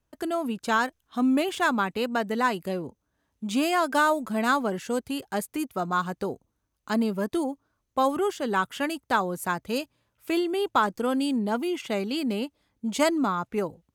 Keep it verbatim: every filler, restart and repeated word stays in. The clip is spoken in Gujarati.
નો વિચાર હંમેશા માટે બદલાઈ ગયો, જે અગાઉ ઘણા વર્ષોથી અસ્તિત્વમાં હતો, અને વધુ પૌરુષ લાક્ષણિકતાઓ સાથે ફિલ્મી પાત્રોની નવી શૈલીને જન્મ આપ્યો.